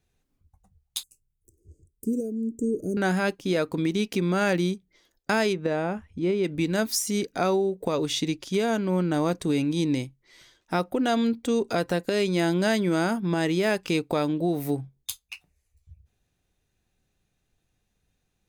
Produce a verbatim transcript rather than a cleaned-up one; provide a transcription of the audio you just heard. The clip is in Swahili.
Kila mtu ana haki ya kumiliki mali, aidha yeye binafsi au kwa ushirikiano na watu wengine. Hakuna mtu atakayenyang'anywa mali yake kwa nguvu.